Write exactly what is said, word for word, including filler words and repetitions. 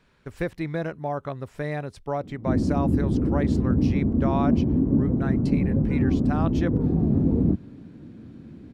The fifty minute mark on The Fan. It's brought to you by South Hills Chrysler Jeep Dodge, Route nineteen in Peters Township.